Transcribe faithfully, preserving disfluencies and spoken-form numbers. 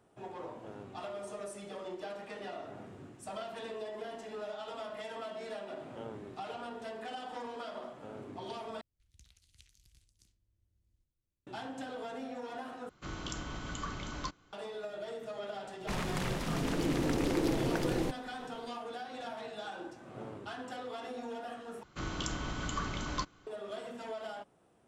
ala man solo si jawni jata kenya sama fele nganyati wala alama kayrama dirana alama tankala ko mama allahumma anta al-ghani wa nahnu الغيث ولا تجعلنا إنك أنت الله لا إله إلا أنت أنت الغني ونحن الغيث ولا